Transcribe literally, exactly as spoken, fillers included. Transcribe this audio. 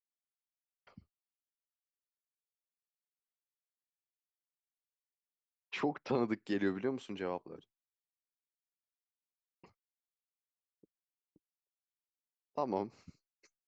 Çok tanıdık geliyor biliyor musun cevaplar? Tamam.